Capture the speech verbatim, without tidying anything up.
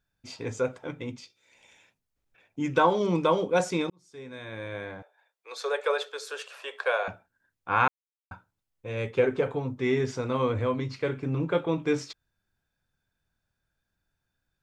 Exatamente. E dá um dá um assim, eu não sei, né, não sou daquelas pessoas que fica: "Ah, eh, quero que aconteça", não, eu realmente quero que nunca aconteça.